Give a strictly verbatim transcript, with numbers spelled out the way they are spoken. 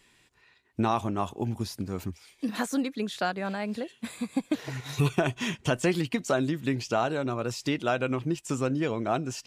nach und nach umrüsten dürfen. Hast du ein Lieblingsstadion eigentlich? Tatsächlich gibt es ein Lieblingsstadion, aber das steht leider noch nicht zur Sanierung an. Das